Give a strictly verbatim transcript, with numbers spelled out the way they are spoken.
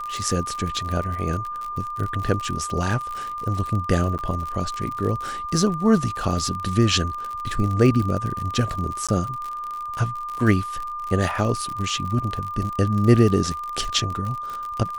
she said, stretching out her hand with her contemptuous laugh and looking down upon the prostrate girl, is a worthy cause of division between lady mother and gentleman's son, of grief in a house where she wouldn't have been admitted as a kitchen girl, of